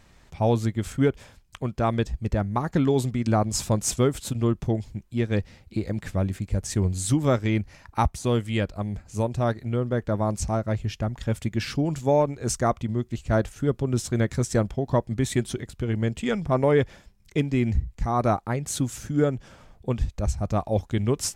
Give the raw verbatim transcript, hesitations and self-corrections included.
Pause geführt und damit mit der makellosen Bilanz von zwölf zu null Punkten ihre E M-Qualifikation souverän absolviert. Am Sonntag in Nürnberg, da waren zahlreiche Stammkräfte geschont worden. Es gab die Möglichkeit für Bundestrainer Christian Prokop ein bisschen zu experimentieren, ein paar neue in den Kader einzuführen und das hat er auch genutzt.